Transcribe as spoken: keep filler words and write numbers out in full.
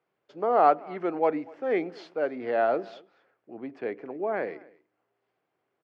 If not, even what he thinks that he has will be taken away.